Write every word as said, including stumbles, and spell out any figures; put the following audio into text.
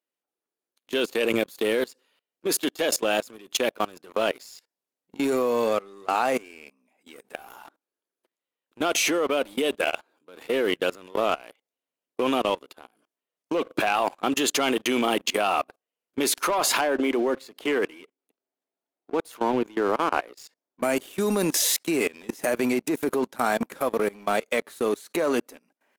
Just heading upstairs. Mister Tesla asked me to check on his device. You're lying, Yeda. Not sure about Yeda, but Harry doesn't lie. Well, not all the time. Look, pal, I'm just trying to do my job. Miss Cross hired me to work security. What's wrong with your eyes? My human skin is having a difficult time covering my exoskeleton.